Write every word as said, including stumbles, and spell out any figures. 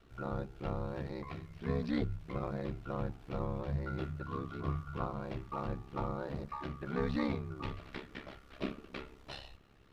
fly, fly, blue jay, fly, fly, fly, the blue jay, fly, fly, fly, the blue jay.